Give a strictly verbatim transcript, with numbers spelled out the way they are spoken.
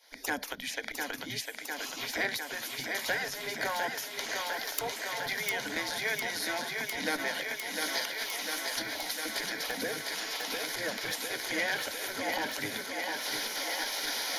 quatre du chapitre dix, elle fait expliquante, conduire les yeux des hommes, la mer, la mer, la mer, c'était très belle, et en plus les pierres nous remplissent.